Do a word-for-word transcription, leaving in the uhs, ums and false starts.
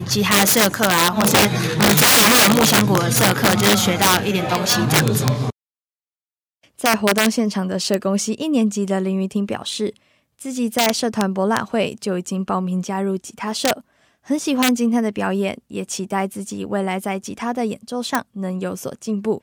其他的社课啊，或是呃家里会有木香谷的社课，就是学到一点东西这样子。在活动现场的社工系一年级的林瑜婷表示，自己在社团博览会就已经报名加入吉他社，很喜欢今天的表演，也期待自己未来在吉他的演奏上能有所进步。